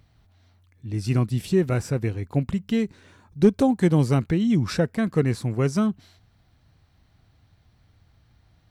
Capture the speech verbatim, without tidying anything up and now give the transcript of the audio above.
Les identifier va s'avérer compliqué, d'autant que dans un pays où chacun connaît son voisin,